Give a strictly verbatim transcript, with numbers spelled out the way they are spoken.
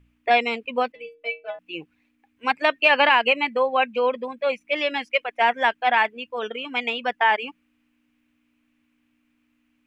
है, मैं उनकी बहुत रिस्पेक्ट करती हूँ। मतलब कि अगर आगे मैं दो वर्ड जोड़ दूँ तो इसके लिए मैं उसके पचास लाख का राज नहीं खोल रही हूँ, मैं नहीं बता रही हूँ।